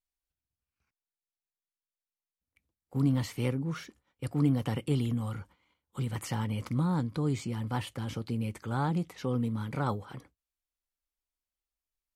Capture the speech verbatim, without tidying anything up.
Kuningas Fergus ja kuningatar Elinor olivat saaneet maan toisiaan vastaan sotineet klaanit solmimaan rauhan.